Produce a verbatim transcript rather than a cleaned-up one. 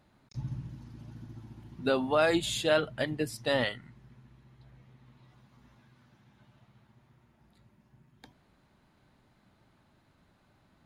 The wise shall understand.